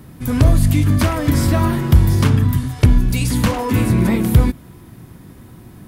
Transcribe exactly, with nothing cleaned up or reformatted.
The mosquito inside, these phones made from